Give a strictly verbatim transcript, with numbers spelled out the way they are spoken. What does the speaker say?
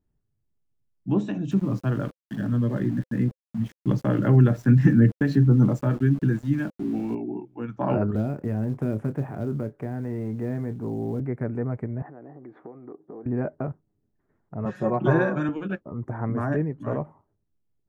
بص احنا نشوف الاسعار الاول، يعني انا رايي ان احنا ايه، نشوف الاسعار الاول احسن نكتشف ان الاسعار بنت لذينه و... و... ونتعور. لا يعني انت فاتح قلبك يعني جامد، واجي اكلمك ان احنا نحجز فندق تقول لي لا. انا لا لا، بصراحة ما انا بقول لك، انت معايا حمستني معايا بصراحة.